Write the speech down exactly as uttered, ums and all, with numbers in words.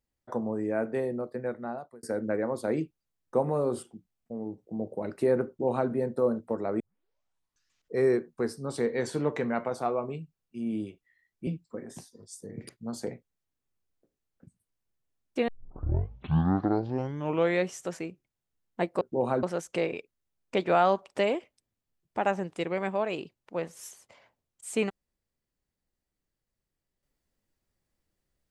comodidad de no tener nada, pues andaríamos ahí, cómodos, como, como cualquier hoja al viento en, por la vida. Eh, pues no sé, eso es lo que me ha pasado a mí y, y pues, este, no sé. Tienes razón, no lo había visto así. Hay co Ojalá. cosas que, que yo adopté para sentirme mejor y pues si no